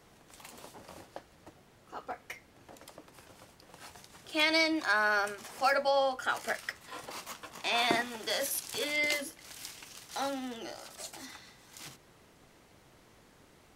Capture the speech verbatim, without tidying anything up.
Cloud Park. Canon um, portable Cloud Park. And this is um